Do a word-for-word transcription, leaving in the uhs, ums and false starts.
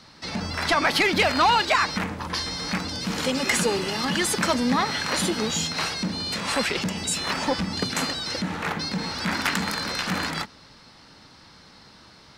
Çamaşırcı ne olacak? Deme kız öyle ya. Yazık kadına. Üzülür. Oraya teyze.